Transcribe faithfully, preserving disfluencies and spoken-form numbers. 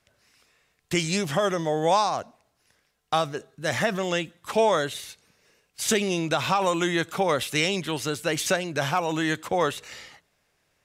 till you've heard a mirage of the heavenly chorus singing the hallelujah chorus, the angels as they sang the hallelujah chorus.